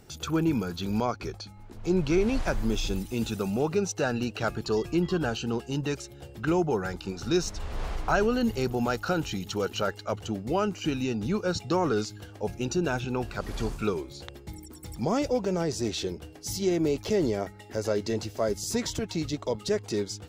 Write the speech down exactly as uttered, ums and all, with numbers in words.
to an emerging market. In gaining admission into the Morgan Stanley Capital International Index Global Rankings list, I will enable my country to attract up to one trillion U S dollars of international capital flows. My organization, C M A Kenya, has identified six strategic objectives